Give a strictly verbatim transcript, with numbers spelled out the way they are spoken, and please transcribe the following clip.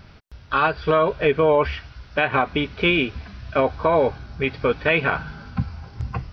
Aslo evos behabiti elko mitzvoteha.